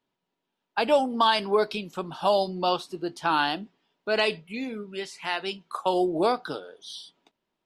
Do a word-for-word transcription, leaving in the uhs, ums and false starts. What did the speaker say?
I don't mind working from home most of the time, but I do miss having co-workers.